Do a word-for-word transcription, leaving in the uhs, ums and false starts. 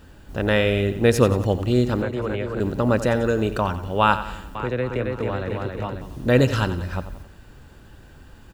แต่ในในส่วนของผมที่ทำหน้าที่วันนี้คือมันต้องมาแจ้งเรื่องนี้ก่อนเพราะว่าเพื่อจะได้เตรียมตัวอะไรได้ถูกต้องได้ได้ทันนะครับ